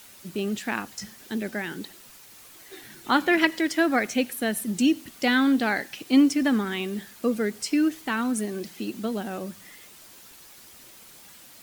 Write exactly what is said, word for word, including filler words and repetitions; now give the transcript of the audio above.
being trapped underground. Author Hector Tobar takes us deep down dark into the mine, over two thousand feet below,